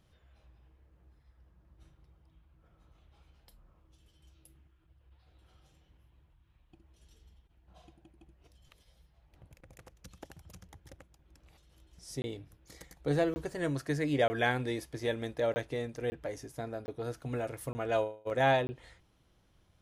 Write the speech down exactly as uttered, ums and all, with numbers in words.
Sí, pues algo que tenemos que seguir hablando y especialmente ahora que dentro del país se están dando cosas como la reforma laboral,